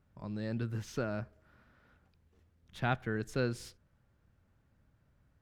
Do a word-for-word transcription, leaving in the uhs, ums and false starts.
on the end of this uh, chapter. It says,